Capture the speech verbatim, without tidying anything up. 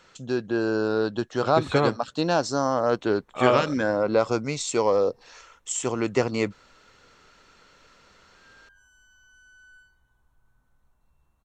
de, de, de C'est Thuram que de ça. Martinez, hein. De- Thuram Ah, euh, l'a remis sur, euh, sur le dernier